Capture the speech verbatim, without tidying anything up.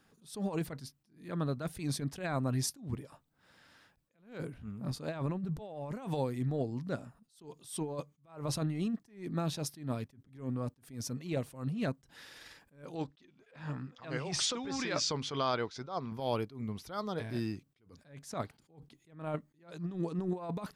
så har det faktiskt, jag menar, där finns ju en tränarhistoria. Eller hur? Mm. Alltså även om det bara var i Molde så, så värvas han ju in till Manchester United på grund av att det finns en erfarenhet och en han är också historia. Precis som Solari och Zidane varit ungdomstränare eh, i klubben. Exakt. Och jag menar, Noah Bach